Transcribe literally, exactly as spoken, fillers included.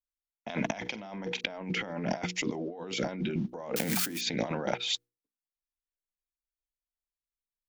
An economic downturn after the wars ended brought increasing unrest.